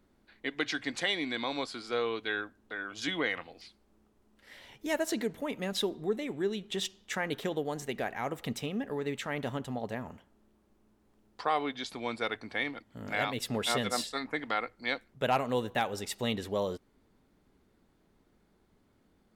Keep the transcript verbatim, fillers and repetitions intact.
it, but you're containing them almost as though they're they're zoo animals. Yeah, that's a good point, man. So were they really just trying to kill the ones they got out of containment, or were they trying to hunt them all down? Probably just the ones out of containment. Uh, now, that makes more now sense. That I'm starting to think about it. Yep. But I don't know that that was explained as well as